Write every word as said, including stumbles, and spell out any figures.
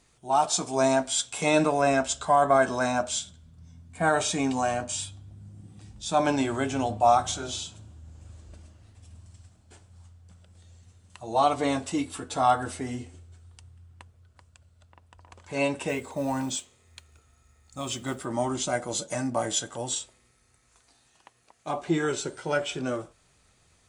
Lots of lamps, candle lamps, carbide lamps, kerosene lamps, some in the original boxes. A lot of antique photography, pancake horns. Those are good for motorcycles and bicycles. Up here is a collection of